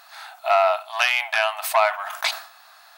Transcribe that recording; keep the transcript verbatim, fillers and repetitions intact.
uh, laying down the fiber.